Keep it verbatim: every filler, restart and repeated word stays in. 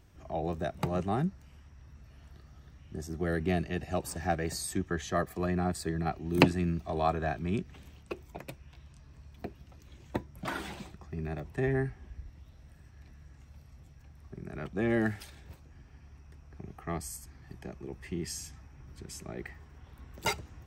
all of that bloodline. This is where, again, it helps to have a super sharp fillet knife so you're not losing a lot of that meat. Clean that up there. Clean that up there. Come across, hit that little piece just like